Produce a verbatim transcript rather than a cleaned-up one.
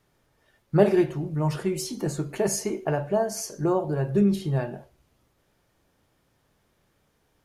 Malgré tout, Blanche réussit à se classer à la place lors de la demi-finale.